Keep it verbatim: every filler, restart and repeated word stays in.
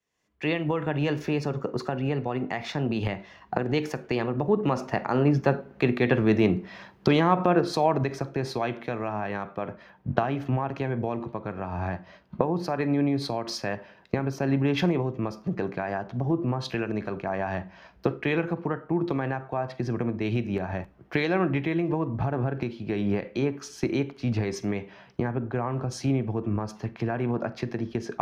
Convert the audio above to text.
Trent Boult का real face और उसका रियल बॉलिंग एक्शन भी है, अगर देख सकते हैं यहाँ पर बहुत मस्त है। Unleash the cricketer with in, तो यहाँ पर शॉट देख सकते हैं, स्वाइप कर रहा है, यहाँ पर डाइव मार के यहाँ पे बॉल को पकड़ रहा है। बहुत सारे न्यू न्यू शॉट्स है यहाँ पे, सेलिब्रेशन ही बहुत मस्त निकल के आया है, तो बहुत मस्त ट्रेलर निकल के आया है। तो ट्रेलर का पूरा टूर तो मैंने आपको आज की इस वीडियो में दे ही दिया है। ट्रेलर में डिटेलिंग बहुत भर भर के की गई है, एक से एक चीज़ है इसमें। यहाँ पे ग्राउंड का सीन भी बहुत मस्त है, खिलाड़ी बहुत अच्छे तरीके से